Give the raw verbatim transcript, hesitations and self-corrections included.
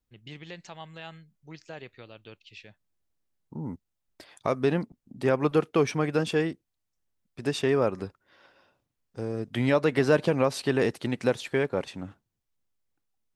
Hani birbirlerini tamamlayan build'ler yapıyorlar dört kişi. Hmm. Abi benim Diablo dörtte hoşuma giden şey bir de şey vardı. Ee, dünyada gezerken rastgele etkinlikler çıkıyor ya karşına.